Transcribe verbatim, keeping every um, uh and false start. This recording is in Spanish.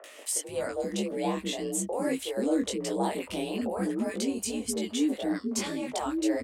severe allergic reactions, or if you're allergic to lidocaine or the proteins used in Juvederm, tell your doctor